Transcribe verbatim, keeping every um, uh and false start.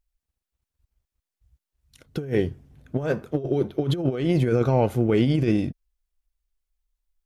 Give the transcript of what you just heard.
对，我很我我我就唯一觉得高尔夫唯一的